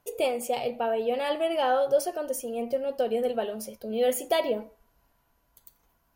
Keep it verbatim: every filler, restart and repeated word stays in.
existencia, el pabellón ha albergado dos acontecimientos notorios del baloncesto universitario.